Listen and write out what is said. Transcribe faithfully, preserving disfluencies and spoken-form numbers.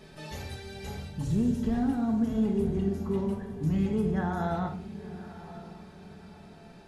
ये क्या मेरे दिल को मेरे यार